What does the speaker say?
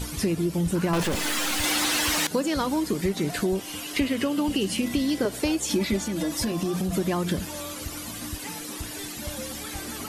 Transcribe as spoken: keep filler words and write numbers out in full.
最低工资标准。国际劳工组织指出，这是中东地区第一个非歧视性的最低工资标准。